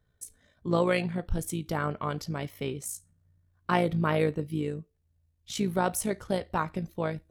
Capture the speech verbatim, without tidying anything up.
lowering her pussy down onto my face. I admire the view. She rubs her clit back and forth,